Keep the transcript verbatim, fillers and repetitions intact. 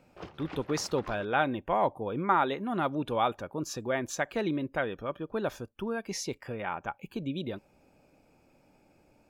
Tutto questo parlarne poco e male non ha avuto altra conseguenza che alimentare proprio quella frattura che si è creata e che divide